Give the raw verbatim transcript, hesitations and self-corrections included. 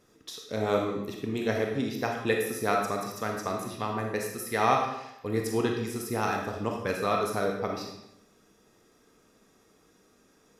Ähm, ich bin mega happy. Ich dachte, letztes Jahr zweitausendzweiundzwanzig war mein bestes Jahr und jetzt wurde dieses Jahr einfach noch besser. Deshalb habe ich